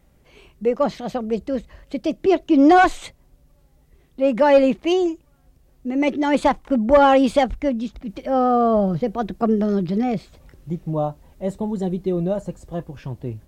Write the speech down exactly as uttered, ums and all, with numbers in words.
Ben, qu'on se rassemblait tous, c'était pire qu'une noce. Les gars et les filles. Mais maintenant, ils savent que boire, ils savent que discuter. Oh, c'est pas comme dans notre jeunesse. Dites-moi, est-ce qu'on vous invitait aux noces exprès pour chanter?